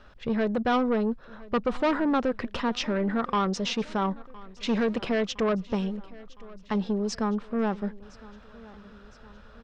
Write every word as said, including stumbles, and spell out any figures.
She heard the bell ring, but before her mother could catch her in her arms as she fell, she heard the carriage door bang, and he was gone forever.